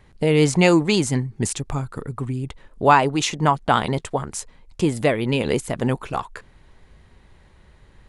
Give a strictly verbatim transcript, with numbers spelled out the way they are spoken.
"There is no reason," Mister Parker agreed, "why we should not dine at once. 'Tis very nearly seven o'clock."